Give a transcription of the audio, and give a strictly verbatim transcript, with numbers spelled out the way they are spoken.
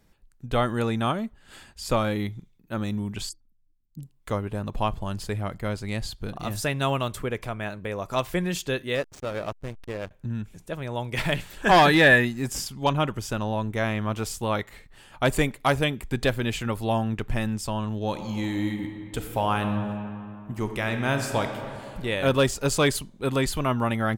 Don't really know. So, I mean, we'll just go down the pipeline and see how it goes, I guess. But I've yeah. seen no one on Twitter come out and be like, I've finished it yet. So I think, yeah, mm. it's definitely a long game. Oh, yeah, it's one hundred percent a long game. I just like, I think, I think the definition of long depends on what you define your game as. Like, yeah, at least, at least, at least when I'm running around